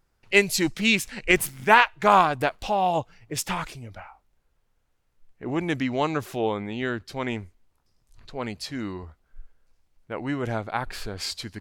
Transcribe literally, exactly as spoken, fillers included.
into peace. It's that God that Paul is talking about. It wouldn't it be wonderful in the year twenty twenty-two that we would have access to the